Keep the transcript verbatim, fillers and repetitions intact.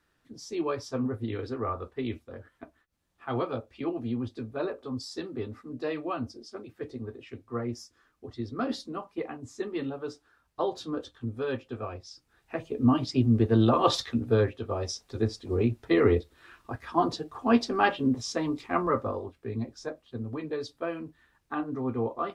You can see why some reviewers are rather peeved though. However, PureView was developed on Symbian from day one, so it's only fitting that it should grace what is most Nokia and Symbian lovers' ultimate converged device. Heck, it might even be the last converged device to this degree, period. I can't quite imagine the same camera bulge being accepted in the Windows Phone, Android or